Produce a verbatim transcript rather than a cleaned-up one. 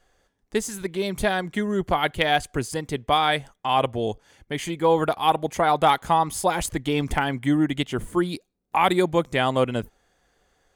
This is the Game Time Guru podcast presented by Audible. Make sure you go over to audibletrial.com slash the Game Time Guru to get your free audiobook download and a